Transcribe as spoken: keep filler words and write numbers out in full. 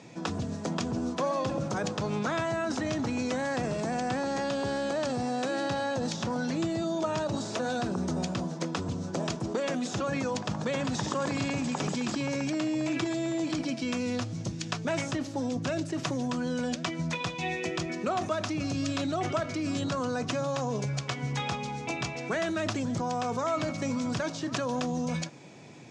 Oh, I put my hands in the air. It's only you I will serve. Baby, sorry, oh, baby, sorry. Yeah, yeah, yeah, yeah, yeah. Merciful, plentiful. Nobody, nobody, no like you. When I think of all the things that you do.